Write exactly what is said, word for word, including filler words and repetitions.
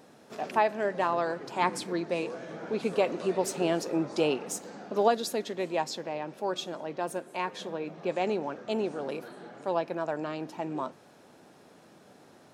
That five hundred dollars tax rebate we could get in people's hands in days. What the legislature did yesterday, unfortunately, doesn't actually give anyone any relief for like another nine, ten months.